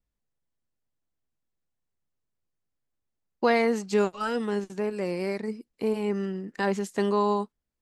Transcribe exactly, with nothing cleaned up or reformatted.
Pues yo, además de leer, em, a veces tengo